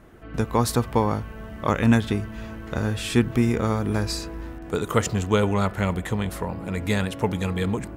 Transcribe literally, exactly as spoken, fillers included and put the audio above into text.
The cost of power or energy uh, should be uh, less. But the question is, where will our power be coming from? And again, it's probably going to be a much